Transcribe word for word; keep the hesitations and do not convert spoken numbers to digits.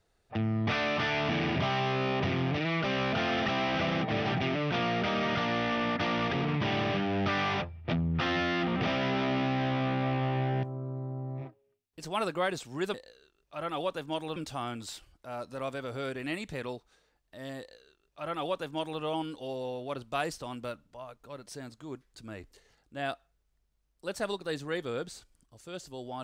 It's one of the greatest rhythm. I don't know what they've modelled in tones uh, that I've ever heard in any pedal. Uh, I don't know what they've modelled it on or what it's based on, but by God, it sounds good to me. Now, let's have a look at these reverbs. I'll first of all wind